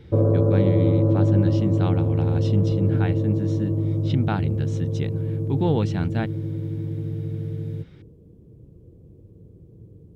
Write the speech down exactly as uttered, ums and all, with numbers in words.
有关于发生了性骚扰啦、性侵害，甚至是性霸凌的事件。不过，我想在